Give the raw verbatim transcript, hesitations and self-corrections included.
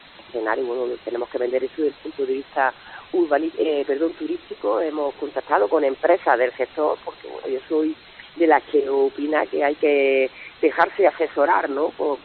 y bueno, tenemos que vender eso desde el punto de vista urbaní- eh, perdón, turístico. Hemos contactado con empresas del sector, porque bueno, yo soy de las que opina que hay que dejarse asesorar, ¿no?, por